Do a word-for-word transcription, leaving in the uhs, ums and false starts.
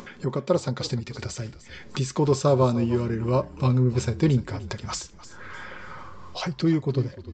よかったら参加してみてください。Discord サーバーの ユーアールエル は番組ウェブサイトにリンク貼ってあります。はい、ということで。